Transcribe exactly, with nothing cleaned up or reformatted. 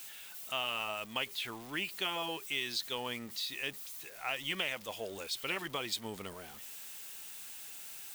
Uh, Mike Tirico is going to, it, uh, you may have the whole list, but everybody's moving around.